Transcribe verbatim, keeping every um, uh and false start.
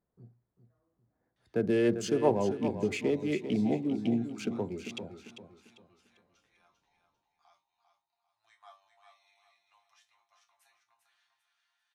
Wtedy przywołał ich do siebie i mówił im w przypowieściach.